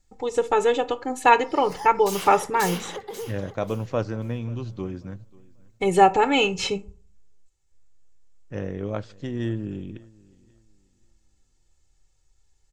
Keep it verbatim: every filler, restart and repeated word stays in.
pus a fazer, eu já tô cansada e pronto, acabou, não faço mais. É, acaba não fazendo nenhum dos dois, né? Exatamente. É, eu acho que